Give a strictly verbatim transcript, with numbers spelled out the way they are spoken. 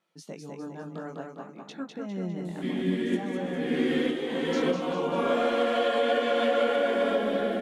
that you'll remember, like Bobby Turpin and Emily Zeller.